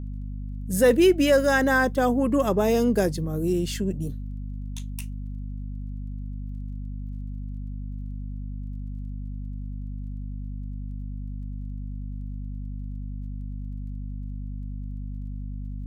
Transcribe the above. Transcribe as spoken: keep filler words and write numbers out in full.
Zabibiyar rana ta hudo a bayan gajimare shuɗi.